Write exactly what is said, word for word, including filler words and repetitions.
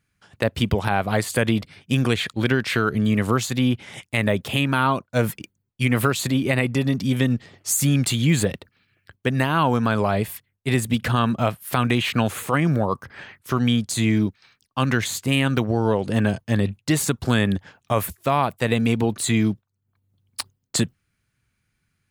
that people have. I studied English literature in university, and I came out of university and I didn't even seem to use it. But now in my life, it has become a foundational framework for me to understand the world and a, and a discipline of thought that I'm able to, to